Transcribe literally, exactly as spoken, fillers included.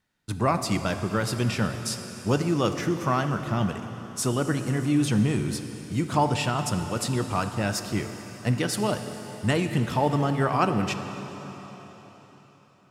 It's brought to you by Progressive Insurance. Whether you love true crime or comedy, celebrity interviews or news, you call the shots on what's in your podcast queue. And guess what? Now you can call them on your auto insurance.